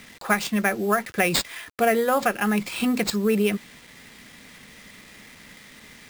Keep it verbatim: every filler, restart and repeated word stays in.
question about workplace, but I love it and I think it's really